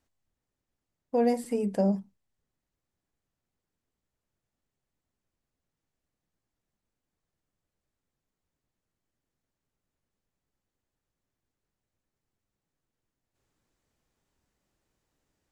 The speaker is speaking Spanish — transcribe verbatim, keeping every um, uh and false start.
Pobrecito.